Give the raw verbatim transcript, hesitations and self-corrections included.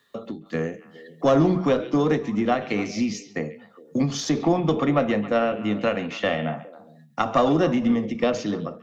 Battute, qualunque attore ti dirà che esiste un secondo prima di, entra- di entrare in scena. Ha paura di dimenticarsi le battute.